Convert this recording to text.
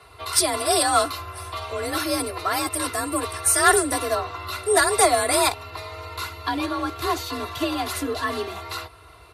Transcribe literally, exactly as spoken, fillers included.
じゃねえよ。俺の部屋にお前宛ての段ボールたくさんあるんだけど。なんだよあれ。あれは私の敬愛するアニメ。